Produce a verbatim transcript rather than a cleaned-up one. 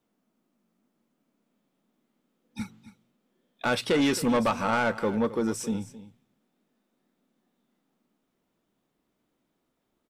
Acho que é isso, numa barraca, alguma coisa assim.